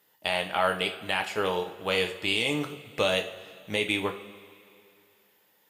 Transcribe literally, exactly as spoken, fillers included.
and our na- natural way of being, but maybe we're